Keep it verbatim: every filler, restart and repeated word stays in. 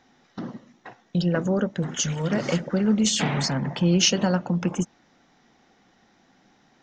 Il lavoro peggiore è quello di Susan, che esce dalla competizione.